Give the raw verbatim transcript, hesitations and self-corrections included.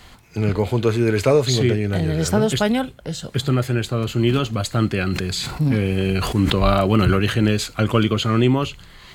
En el conjunto así del Estado, cincuenta y un sí, años. En el ya, Estado ¿no? español, eso. Esto nace en Estados Unidos bastante antes, mm. eh, junto a, bueno, el origen es Alcohólicos Anónimos,